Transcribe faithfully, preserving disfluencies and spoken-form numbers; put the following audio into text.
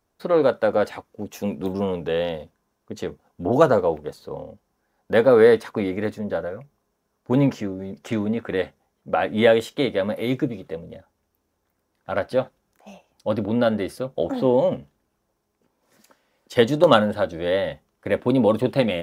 컨트롤 갖다가 자꾸 주, 누르는데 그치? 뭐가 다가오겠어. 내가 왜 자꾸 얘기를 해주는지 알아요? 본인 기운, 기운이 그래. 말, 이해하기 쉽게 얘기하면 A급이기 때문이야. 알았죠? 네. 어디 못난 데 있어? 없어. 응. 제주도 많은 사주에 그래 본인 머리 좋다며